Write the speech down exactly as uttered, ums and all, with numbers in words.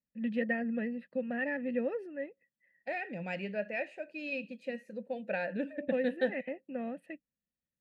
Do Dia das Mães e ficou maravilhoso, né. É, meu marido até achou que que tinha sido comprado. Pois é, nossa.